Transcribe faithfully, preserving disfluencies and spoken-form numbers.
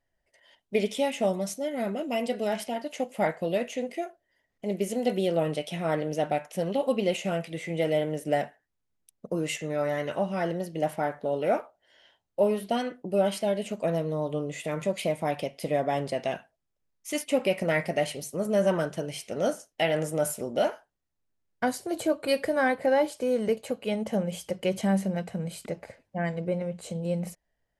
bir iki yaş olmasına rağmen bence bu yaşlarda çok fark oluyor. Çünkü, hani, bizim de bir yıl önceki hâlimize baktığımda o bile şu anki düşüncelerimizle uyuşmuyor, yani, o hâlimiz bile farklı oluyor. O yüzden bu yaşlarda çok önemli olduğunu düşünüyorum. Çok şey fark ettiriyor bence de. Siz çok yakın arkadaş mısınız? Ne zaman tanıştınız? Aranız nasıldı? Aslında çok yakın arkadaş değildik. Çok yeni tanıştık. Geçen sene tanıştık. Yani benim için yeni